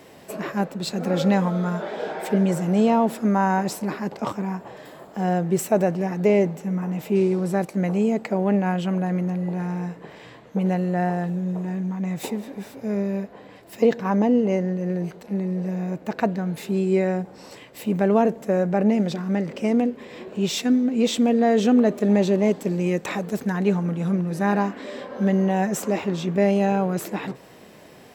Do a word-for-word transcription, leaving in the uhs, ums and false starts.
إصلاحات باش أدرجناهم في الميزانية، وفما إصلاحات أخرى بصدد الإعداد معنا في وزارة المالية. كونا جملة من ال من ال معنا في فريق عمل للتقدم في في بلورة برنامج عمل كامل يشمل جملة المجالات اللي تحدثنا عليهم اللي هم الوزارة، من إصلاح الجباية وإصلاح